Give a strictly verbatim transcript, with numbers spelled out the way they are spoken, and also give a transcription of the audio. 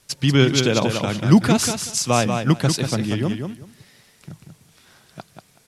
Bibelstelle aufschlagen. Lukas zwei, Lukas Evangelium.